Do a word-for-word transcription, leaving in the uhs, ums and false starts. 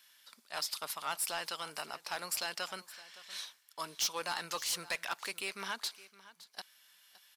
erst Referatsleiterin, dann Abteilungsleiterin und Schröder einem wirklich ein Backup gegeben hat.